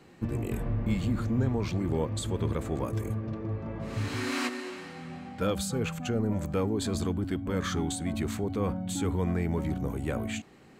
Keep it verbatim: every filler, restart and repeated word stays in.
І їх неможливо сфотографувати. Та все ж вченим вдалося зробити перше у світі фото цього неймовірного явища.